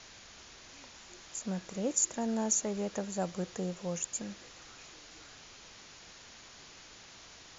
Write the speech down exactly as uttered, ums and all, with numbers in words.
смотреть страна советов забытые вожди